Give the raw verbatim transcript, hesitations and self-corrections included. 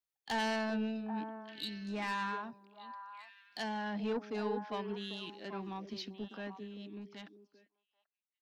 Um, ja, uh, heel veel van die romantische boeken die nu tegenwoordig